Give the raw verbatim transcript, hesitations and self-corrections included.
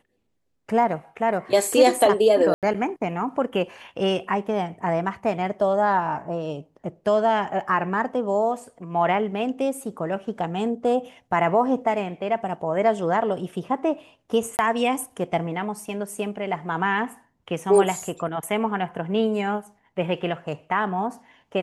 Claro, claro. Y así Qué hasta el día de desafío hoy. realmente, ¿no? Porque eh, hay que además tener toda, eh, toda, eh, armarte vos moralmente, psicológicamente, para vos estar entera, para poder ayudarlo. Y fíjate qué sabias que terminamos siendo siempre las mamás, que somos las Uf. que conocemos a nuestros niños desde que los gestamos, que